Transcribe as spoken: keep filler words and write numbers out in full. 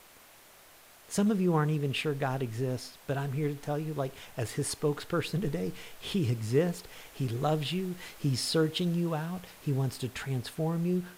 Some of you aren't even sure God exists, but I'm here to tell you, like, as his spokesperson today, he exists. He loves you. He's searching you out. He wants to transform you,